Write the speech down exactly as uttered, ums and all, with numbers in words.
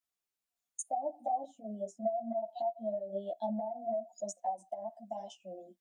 South Vacherie is known more popularly among locals as Back Vacherie.